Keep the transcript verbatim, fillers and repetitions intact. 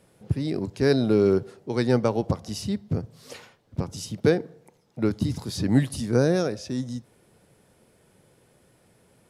prix auquel Aurélien Barraud participe, participait. Le titre, c'est Multivers, et c'est édité